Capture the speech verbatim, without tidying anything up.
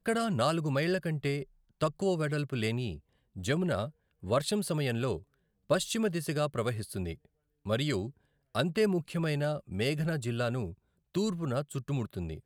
అక్కడ నాలుగు మైళ్ళకంటే తక్కువ వెడల్పు లేని జమున వర్షం సమయంలో పశ్చిమ దిశగా ప్రవహిస్తుంది మరియు అంతే ముఖ్యమైన మేఘన జిల్లాను తూర్పున చుట్టుముడుతుంది.